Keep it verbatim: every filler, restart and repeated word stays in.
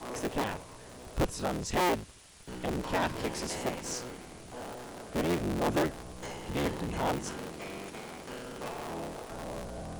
takes the cap, puts it on his head, and the cat kicks his face. Good evening, Mother. Good evening, Hans.